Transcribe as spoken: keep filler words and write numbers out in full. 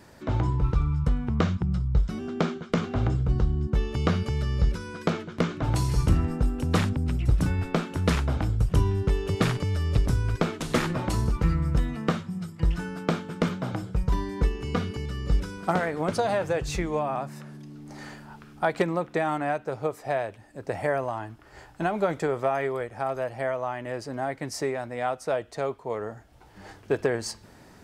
All right, once I have that shoe off, I can look down at the hoof head, at the hairline, and I'm going to evaluate how that hairline is, and I can see on the outside toe quarter that there's